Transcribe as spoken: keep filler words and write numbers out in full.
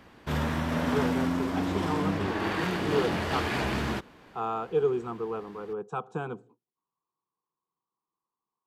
Actually, no, let me do a top ten. Uh, Italy's number eleven, by the way. Top ten of